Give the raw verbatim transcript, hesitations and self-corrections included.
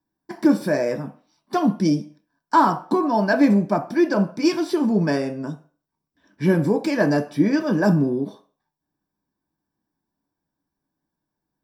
Que faire? Tant pis. Ah, comment n'avez-vous pas plus d'empire sur vous-même? J'invoquai la nature, l'amour.